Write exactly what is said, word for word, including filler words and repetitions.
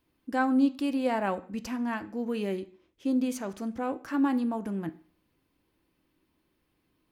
गावनि केरियाराव बिथाङा गुबैयै हिन्दी सावथुनफ्राव खामानि मावदोंमोन।